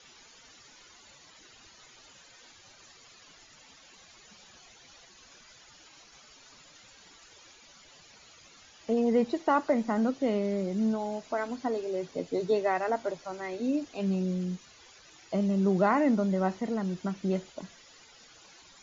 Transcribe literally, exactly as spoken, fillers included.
Eh, de hecho, estaba pensando que no fuéramos a la iglesia, que llegara la persona ahí en el, en el lugar en donde va a ser la misma fiesta.